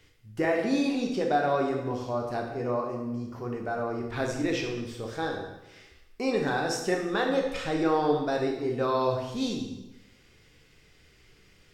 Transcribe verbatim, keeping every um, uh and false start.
دلیلی که برای مخاطب ارائه میکنه برای پذیرش اون سخن این هست که من پیامبر الهی